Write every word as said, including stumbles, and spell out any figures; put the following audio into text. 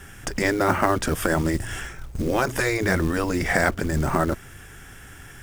In the Hunter family, one thing that really happened in the Hunter